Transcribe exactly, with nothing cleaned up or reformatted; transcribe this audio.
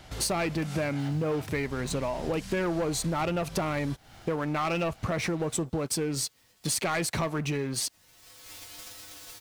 side did them no favors at all. Like, there was not enough time. There were not enough pressure looks with blitzes, disguised coverages.